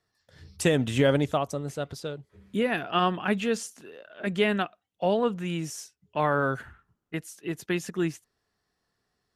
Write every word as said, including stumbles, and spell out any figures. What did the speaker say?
Tim, did you have any thoughts on this episode? Yeah, um, I just, again, all of these are, it's it's basically